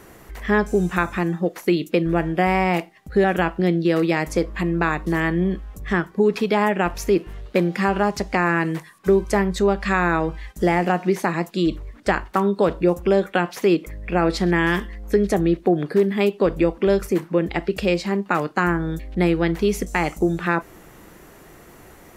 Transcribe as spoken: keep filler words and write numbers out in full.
ห้ากุมภาพันธ์หกสี่เป็นวันแรกเพื่อรับเงินเยียวยา เจ็ดพัน บาทนั้นหากผู้ที่ได้รับสิทธิ์เป็นข้าราชการลูกจ้างชั่วคราวและรัฐวิสาหกิจจะต้องกดยกเลิกรับสิทธิ์เราชนะซึ่งจะมีปุ่มขึ้นให้กดยกเลิกสิทธิ์บนแอปพลิเคชันเป๋าตังในวันที่สิบแปดกุมภาพันธ์